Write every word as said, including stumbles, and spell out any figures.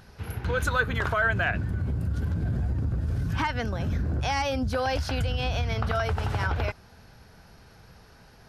What's it like when you're firing that? Heavenly. I enjoy shooting it and enjoy being out here.